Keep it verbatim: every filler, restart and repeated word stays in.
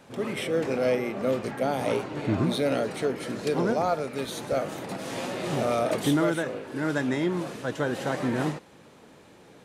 Pretty sure that I know the guy mm-hmm. who's in our church who did okay. a lot of this stuff. Uh, Do you remember that? Remember that name? If I try to track him down.